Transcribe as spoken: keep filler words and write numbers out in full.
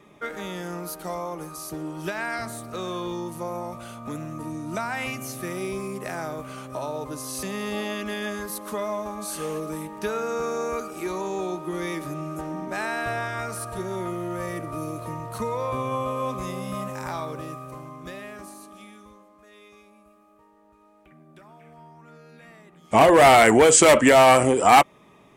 Call it's the last of all. When the lights fade out, all the sinners crawl. So they dug your grave, and the masquerade will come calling out at the mess you made. Don't wanna let you. All right, what's up, y'all? I